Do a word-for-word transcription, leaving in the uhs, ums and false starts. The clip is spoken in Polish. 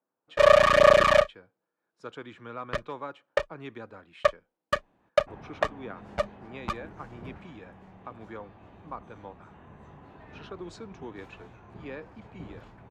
Zaczęliśmy lamentować, a nie biadaliście. Bo przyszedł Jan, nie je ani nie pije, a mówią, ma demona. Przyszedł Syn Człowieczy, je i pije,